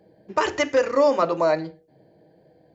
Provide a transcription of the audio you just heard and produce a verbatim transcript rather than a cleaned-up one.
Parte per Roma domani.